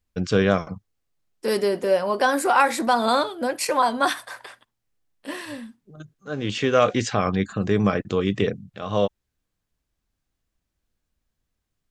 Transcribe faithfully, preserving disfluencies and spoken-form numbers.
成这样。对对对，我刚说二十磅，嗯，能吃完吗？那你去到一场，你肯定买多一点，然后